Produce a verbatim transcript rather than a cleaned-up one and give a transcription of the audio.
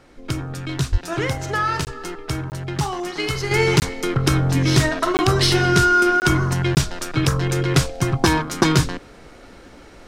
But it's not always easy to share emotion.